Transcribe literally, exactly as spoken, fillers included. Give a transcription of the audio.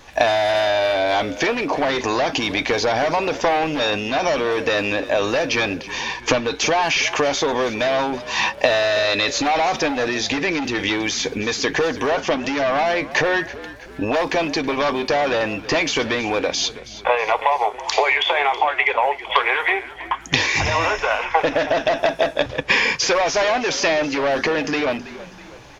Uh, I'm feeling quite lucky because I have on the phone uh, none other than a legend from the trash crossover metal, uh, and it's not often that he's giving interviews. Mister Kurt Brett from D R I. Kurt, welcome to Boulevard Brutal, and thanks for being with us. Hey, no problem. Well, you're saying I'm hard to get hold for an interview? I never heard that. So, as I understand, you are currently on